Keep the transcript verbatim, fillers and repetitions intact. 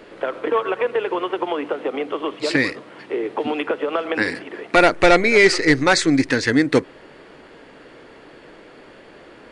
Pero la gente le conoce como distanciamiento social, sí. bueno, eh, comunicacionalmente eh. sirve. Para, para mí es, es más un distanciamiento